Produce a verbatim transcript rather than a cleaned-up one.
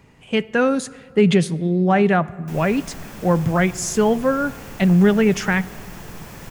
hit those, they just light up white or bright silver and really attract